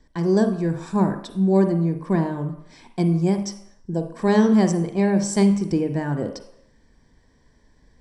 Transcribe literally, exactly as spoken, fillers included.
I love your heart more than your crown, and yet the crown has an air of sanctity about it.